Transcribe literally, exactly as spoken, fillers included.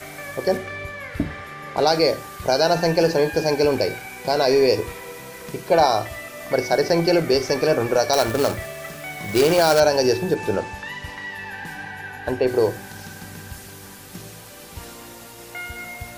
Okay. అలాగే ప్రధాన సంఖ్యలు సంయుక్త సంఖ్యలు ఉంటాయి, కానీ అవి వేరు. ఇక్కడ మరి సరి సంఖ్యలు బేస్ సంఖ్యలు రెండు రకాలు అంటున్నాం. దేని ఆధారంగా చేసుకుని చెప్తున్నాం అంటే ఇప్పుడు